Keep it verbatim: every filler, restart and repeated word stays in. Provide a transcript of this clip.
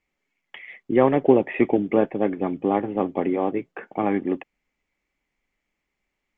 Hi ha una col·lecció completa d'exemplars del periòdic a la biblioteca.